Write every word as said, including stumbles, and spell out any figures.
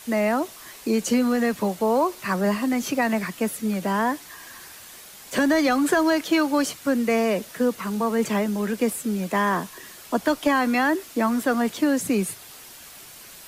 네요. 이 질문을 보고 답을 하는 시간을 갖겠습니다. 저는 영성을 키우고 싶은데 그 방법을 잘 모르겠습니다. 어떻게 하면 영성을 키울 수 있,